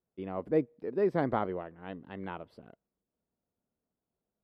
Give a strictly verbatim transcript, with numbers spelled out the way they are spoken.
You know, if they if they sign Bobby Wagner, I'm I'm not upset.